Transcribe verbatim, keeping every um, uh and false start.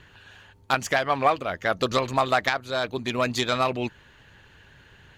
ens quedem amb l'altre, que tots els maldecaps eh, continuen girant al voltant